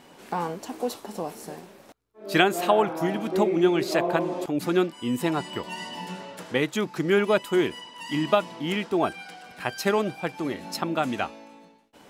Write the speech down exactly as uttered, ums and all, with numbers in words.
찾고 싶어서 왔어요. 지난 사월 구일부터 운영을 시작한 청소년 인생학교. 매주 금요일과 토요일 일 박 이 일 동안 다채로운 활동에 참가합니다.